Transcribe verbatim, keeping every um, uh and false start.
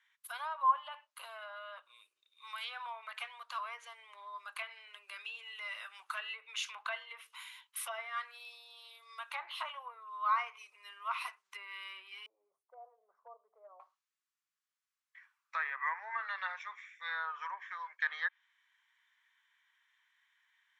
فأنا باقول لك آآ م هي م مكان متوازن ومكان جميل مكل مش مُكلِّف، فيعني مكان حلو وعادي إن الواحد ي يختار المشوار بتاعه. طيب عمومًا أنا هاشوف ظروفي وإمكانياتي